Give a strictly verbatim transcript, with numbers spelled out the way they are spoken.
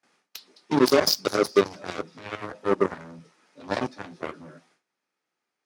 He was also the husband of Nora Oberon, a longtime partner.